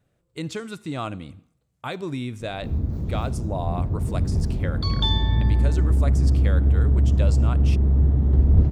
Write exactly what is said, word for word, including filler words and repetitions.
In terms of theonomy, I believe that God's law reflects his character. And because it reflects his character, which does not change,